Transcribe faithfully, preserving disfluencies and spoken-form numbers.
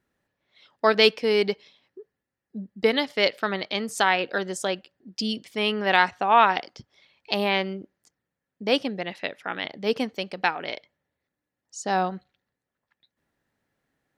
Or they could benefit from an insight or this like deep thing that I thought, and they can benefit from it. They can think about it. So